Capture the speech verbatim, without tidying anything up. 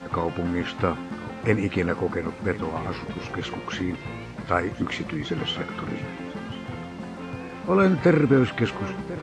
kaupungista. En ikinä kokenut vetoa asutuskeskuksiin tai yksityiselle sektorille. Olen terveyskeskus